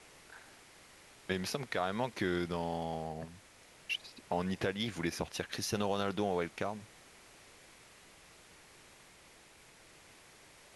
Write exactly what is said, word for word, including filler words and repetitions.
Mais il me semble carrément que dans en Italie, ils voulaient sortir Cristiano Ronaldo en wildcard.